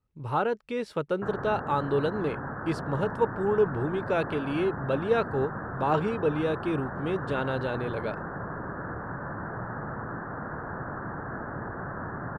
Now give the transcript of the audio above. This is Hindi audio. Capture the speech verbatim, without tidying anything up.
भारत के स्वतंत्रता आंदोलन में इस महत्वपूर्ण भूमिका के लिए बलिया को बाघी बलिया के रूप में जाना जाने लगा।